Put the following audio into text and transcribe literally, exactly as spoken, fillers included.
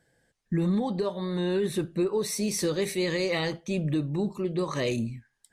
Le mot dormeuse peut aussi se référer à un type de boucle d'oreille.